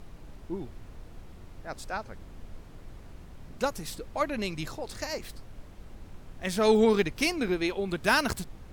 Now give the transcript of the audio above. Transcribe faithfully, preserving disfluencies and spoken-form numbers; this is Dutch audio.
Oeh. Ja, het staat er. Dat is de ordening die God geeft. En zo horen de kinderen weer onderdanig te